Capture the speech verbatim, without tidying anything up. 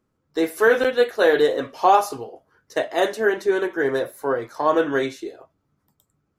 They further declared it impossible to enter into an agreement for a common ratio.